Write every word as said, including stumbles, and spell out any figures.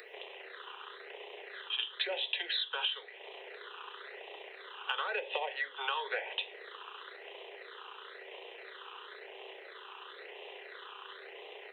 She's just too special. And I'd have thought you'd know that.